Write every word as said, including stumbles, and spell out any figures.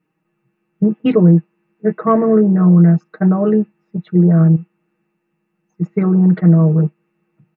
In Italy, they're commonly known as cannoli siciliani, Sicilian cannoli.